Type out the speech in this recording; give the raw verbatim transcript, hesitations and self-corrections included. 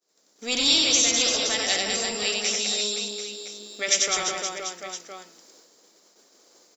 Willie recently opened a new Mui Kee restaurant.